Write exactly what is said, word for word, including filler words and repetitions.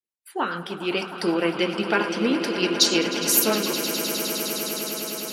Fu anche direttore del Dipartimento di Ricerche Storiche.